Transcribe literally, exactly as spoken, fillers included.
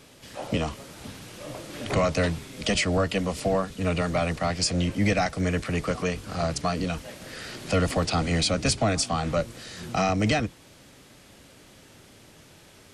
you know, go out there and get your work in before, you know, during batting practice, and you, you get acclimated pretty quickly. Uh, it's my, you know, third or fourth time here, so at this point it's fine. But um, again,